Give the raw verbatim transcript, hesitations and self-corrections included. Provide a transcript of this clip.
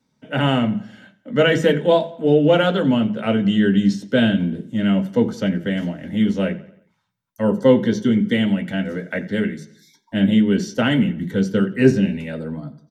Um, but I said, well, well, what other month out of the year do you spend, you know, focused on your family? And he was like, or focused doing family kind of activities. And he was stymied because there isn't any other month.